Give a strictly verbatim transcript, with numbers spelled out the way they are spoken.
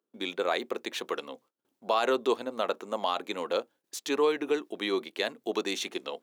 ബിൽഡറായി പ്രത്യക്ഷപ്പെടുന്നു. ഭാരോദ്വഹനം നടത്തുന്ന മാർഗിനോട് സ്റ്റിറോയിഡുകൾ ഉപയോഗിക്കാൻ ഉപദേശിക്കുന്നു.